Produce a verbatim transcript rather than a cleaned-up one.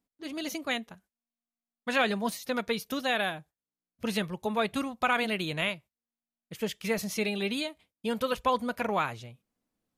dois mil e cinquenta. Mas olha, um bom sistema para isso tudo era, por exemplo, o comboio turbo parava em Leiria, não é? As pessoas que quisessem ser em Leiria iam todas para a última carruagem.